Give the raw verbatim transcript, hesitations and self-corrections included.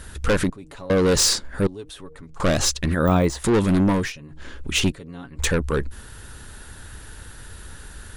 perfectly colorless. Her lips were compressed, and her eyes full of an emotion which he could not interpret.